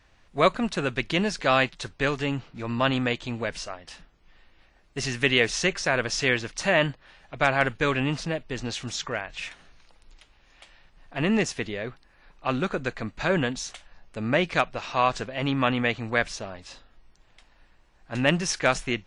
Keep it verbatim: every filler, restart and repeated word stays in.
Welcome to the Beginner's Guide to Building Your Money-Making Website. This is video six out of a series of ten about how to build an internet business from scratch. And in this video, I'll look at the components that make up the heart of any money-making website, and then discuss the